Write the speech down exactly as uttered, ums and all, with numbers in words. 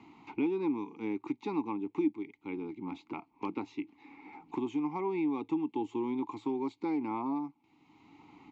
ラジオネーム、えー、くっちゃんの彼女ぷいぷいからいただきました。私、今年のハロウィンはトムとお揃いの仮装がしたいな。